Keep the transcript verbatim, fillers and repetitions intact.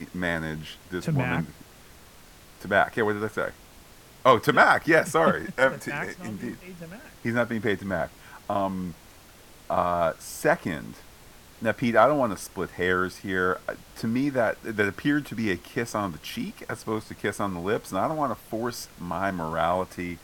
manage this to woman. Mac. To Mac. Yeah, what did I say? Oh, to Mac. Yeah, sorry. um, to, Mac's not indeed. Being paid to Mac. He's not being paid to Mac. Um, uh, second, now, Pete, I don't want to split hairs here. Uh, to me, that that appeared to be a kiss on the cheek as opposed to kiss on the lips, and I don't want to force my morality